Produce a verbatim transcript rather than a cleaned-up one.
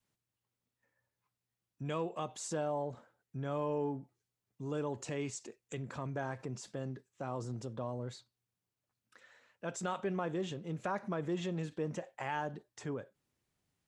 No upsell, no little taste and come back and spend thousands of dollars. That's not been my vision. In fact, my vision has been to add to it.